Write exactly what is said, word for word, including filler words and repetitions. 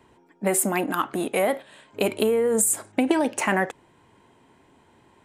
this might not be it. It is maybe like ten or